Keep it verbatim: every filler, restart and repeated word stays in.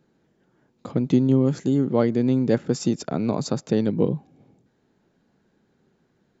continuously widening deficits are not sustainable